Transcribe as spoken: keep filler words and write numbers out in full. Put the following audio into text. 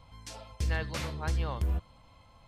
In alcune occasioni